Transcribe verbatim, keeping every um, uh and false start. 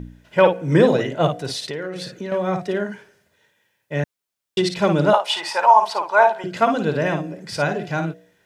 help Millie up the stairs, you know, out there. And she's coming up. She said, oh, I'm so glad to be coming today. I'm excited, kind of